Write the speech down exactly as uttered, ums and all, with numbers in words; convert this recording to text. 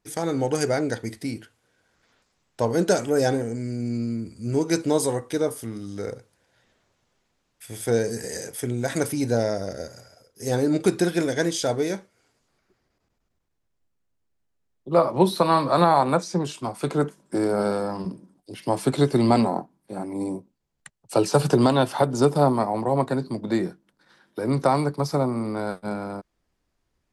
فعلا الموضوع هيبقى انجح بكتير. طب انت يعني من من وجهة نظرك كده في ال... في في في اللي احنا فيه ده، يعني ممكن تلغي الاغاني الشعبية؟ لا بص، انا انا عن نفسي مش مع فكره، آه، مش مع فكره المنع يعني. فلسفه المنع في حد ذاتها ما- عمرها ما كانت مجديه. لان انت عندك مثلا